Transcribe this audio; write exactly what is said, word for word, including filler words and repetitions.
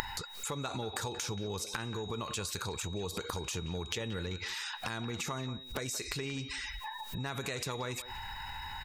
from that more culture wars angle, but not just the culture wars, but culture more generally. And we try and basically navigate our way through